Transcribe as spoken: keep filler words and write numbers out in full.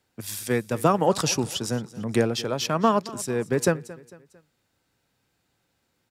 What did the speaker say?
ודבר מאוד חשוב, שזה נוגע לשאלה שאמרת, זה בעצם